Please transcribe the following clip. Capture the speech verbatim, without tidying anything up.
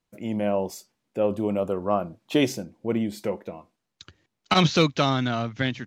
emails, they'll do another run. Jason, what are you stoked on? I'm stoked on uh, Venture